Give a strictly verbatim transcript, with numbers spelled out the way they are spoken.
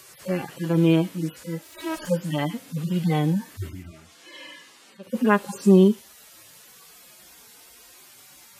ve mě blízké zde. Dobrý den. Jak je krásný.